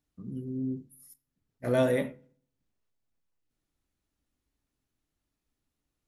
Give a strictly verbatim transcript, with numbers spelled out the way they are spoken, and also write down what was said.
Ừm, trả lời ấy.